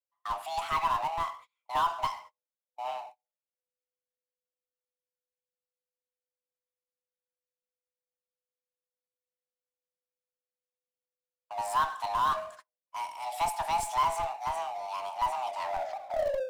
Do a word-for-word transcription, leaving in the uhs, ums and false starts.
الفاحرة والله عقل اه بالظبط. اللي هو الفيس تو فيس لازم لازم يعني لازم يتعمل.